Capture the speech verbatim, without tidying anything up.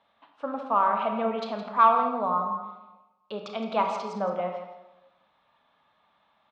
from afar, had noted him prowling along it and guessed his motive.